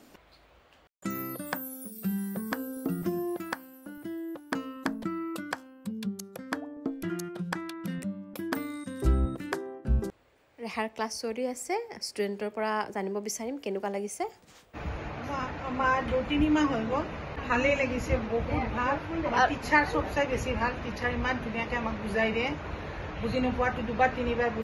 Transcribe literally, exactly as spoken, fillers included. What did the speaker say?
ৰেহাৰ class চলি আছে ষ্টুডেণ্টৰ পৰা জানিব বিচাৰিম কেনেকুৱা লাগিছে আমাৰ দুই তিনি মাহ হৈ গ'ল ভালেই লাগিছে বহুত ভাল টিচাৰ সবচে বেছি ভাল টিচাৰ ইমান ধুনীয়াকৈ আমাক বুজাই দিয়ে বুজি নোপোৱাটো দুবাৰ তিনিবাৰ